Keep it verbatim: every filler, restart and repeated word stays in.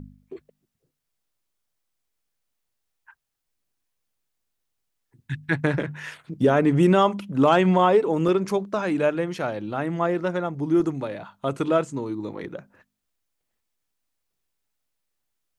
Yani Winamp, LimeWire onların çok daha ilerlemiş hali. LimeWire'da falan buluyordum bayağı. Hatırlarsın o uygulamayı da.